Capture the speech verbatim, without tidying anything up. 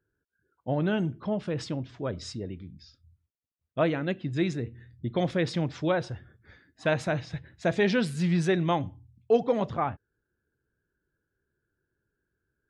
On a une confession de foi ici à l'Église. Ah, il y en a qui disent les, les confessions de foi, ça, ça, ça, ça, ça fait juste diviser le monde. Au contraire.